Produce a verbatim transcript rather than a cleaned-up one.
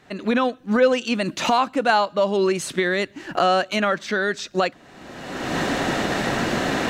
And we don't really even talk about the Holy Spirit uh, in our church. Like,